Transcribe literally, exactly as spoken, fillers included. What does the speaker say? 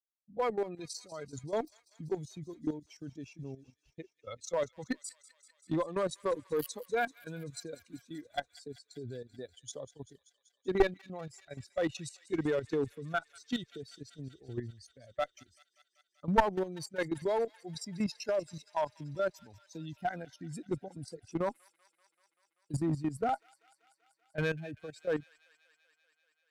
While we're on this side as well, you've obviously got your traditional hip uh, side pockets. You've got a nice Velcro top there, and then obviously that gives you access to the, the actual side pocket. Yet again, nice and spacious. It's going to be ideal for maps, G P S systems, or even spare batteries. And while we're on this leg as well, obviously these trousers are convertible, so you can actually zip the bottom section off, as easy as that, and then hey presto,